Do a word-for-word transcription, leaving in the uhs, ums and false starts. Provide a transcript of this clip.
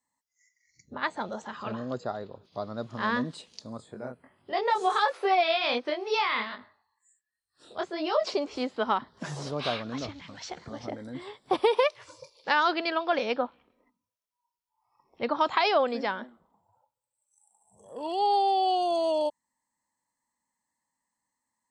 马上都杀好了。等我加一个，把那的朋友冷气，等我吹了。冷了不好吃哎，真的呀。我是友情提示哈。你给我加一个冷的。我先来，我先来，我先来。嘿嘿嘿，来，我给你弄个那个，那个好太哟，你讲。哦。